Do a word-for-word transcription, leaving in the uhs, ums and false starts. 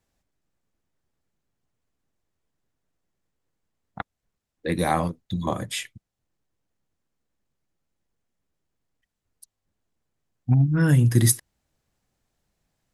Legal, tô ótimo. Ah, Interestelar.